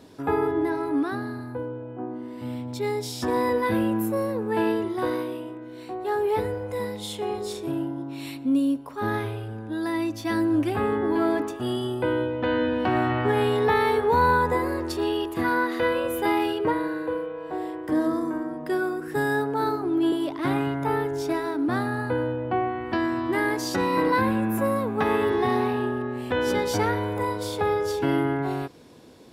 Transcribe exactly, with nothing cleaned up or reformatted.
这些来自未来遥远的事情，你快来讲给我听。未来我的吉他还在吗？狗狗和猫咪爱打架吗？那些来自未来小小的事情。